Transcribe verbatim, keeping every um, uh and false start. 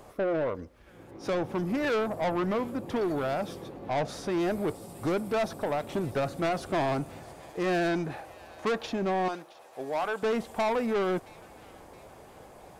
form. So from here, I'll remove the tool rest. I'll sand with good dust collection, dust mask on, and friction on a water-based polyurethane